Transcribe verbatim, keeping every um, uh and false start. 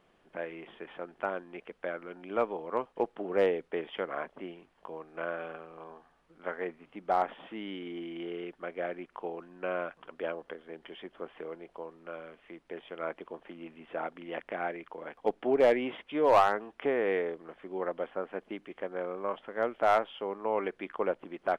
dai sessanta anni che perdono il lavoro, oppure pensionati con uh, redditi bassi e magari con, uh, abbiamo per esempio situazioni con uh, pensionati con figli disabili a carico, eh. oppure a rischio anche, una figura abbastanza tipica nella nostra realtà, sono le piccole attività